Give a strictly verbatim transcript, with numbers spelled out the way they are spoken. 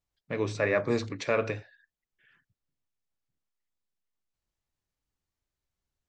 Me gustaría pues escucharte.